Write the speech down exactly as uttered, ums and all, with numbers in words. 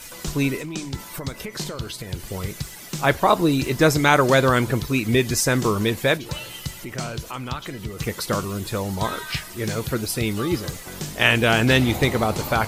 Complete, I mean, from a Kickstarter standpoint, I probably, it doesn't matter whether I'm complete mid-December or mid-February, because I'm not going to do a Kickstarter until March, you know, for the same reason. And uh, and then you think about the fact